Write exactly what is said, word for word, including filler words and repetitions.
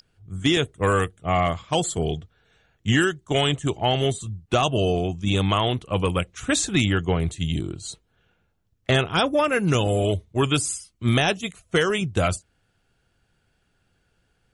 vehicle or uh, household, you're going to almost double the amount of electricity you're going to use. And I want to know where this magic fairy dust